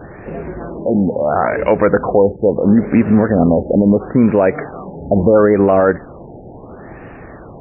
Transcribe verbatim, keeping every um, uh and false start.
in, uh, over the course of, and you've been working on this, I mean, this seems like a very large